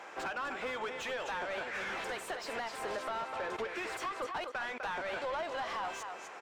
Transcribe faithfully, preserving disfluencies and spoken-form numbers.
And I'm here with Jill. Barry, you make such a mess in the bathroom. With this tackle, bang, Barry, all over the house.